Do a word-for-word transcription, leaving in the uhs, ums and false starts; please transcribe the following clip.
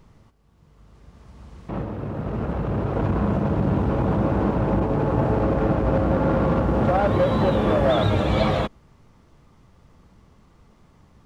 Charlie,